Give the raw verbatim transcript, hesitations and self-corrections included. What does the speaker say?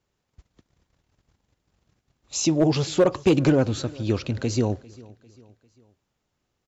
всего уже сорок пять градусов ешкин козел